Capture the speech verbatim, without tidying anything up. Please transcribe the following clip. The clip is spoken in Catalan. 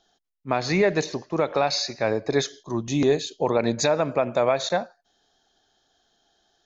Masia d'estructura clàssica de tres crugies, organitzada en planta baixa,